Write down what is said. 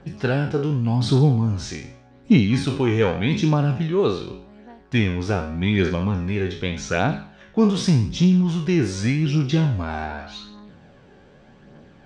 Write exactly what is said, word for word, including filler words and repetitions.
e trata do nosso romance. E isso foi realmente maravilhoso. Temos a mesma maneira de pensar quando sentimos o desejo de amar.